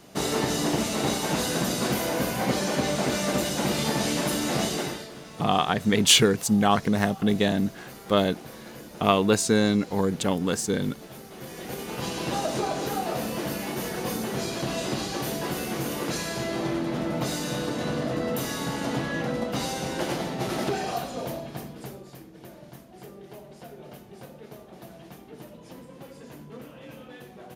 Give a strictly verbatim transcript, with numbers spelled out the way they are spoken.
Uh, I've made sure it's not going to happen again, but uh, listen or don't listen.